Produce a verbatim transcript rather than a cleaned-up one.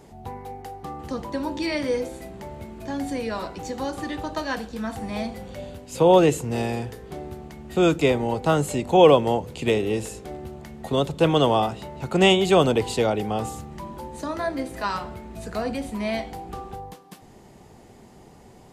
とっても綺麗です。淡水を一望することができますね。そうですね。風景も淡水航路も綺麗です。この建物はひゃくねん以上の歴史があります。そうなんですか。すごいですね。